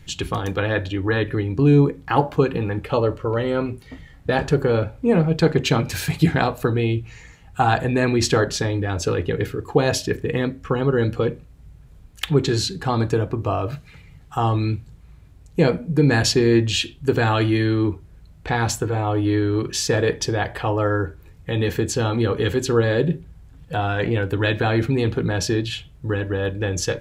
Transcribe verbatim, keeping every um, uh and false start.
which defined, but I had to do red, green, blue, output, and then color param. That took a, you know, it took a chunk to figure out for me. Uh, and then we start saying down, so like, you know, if request, if the amp parameter input, which is commented up above, um, you know, the message, the value, pass the value, set it to that color. And if it's, um, you know, if it's red, uh, you know, the red value from the input message, red, red, then set